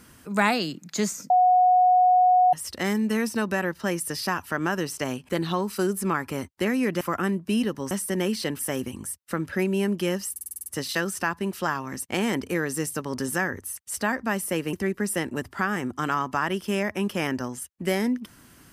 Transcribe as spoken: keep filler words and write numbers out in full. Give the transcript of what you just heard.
Right. Just... And there's no better place to shop for Mother's Day than Whole Foods Market. They're your day for unbeatable destination savings. From premium gifts to show-stopping flowers and irresistible desserts. Start by saving three percent with Prime on all body care and candles. Then...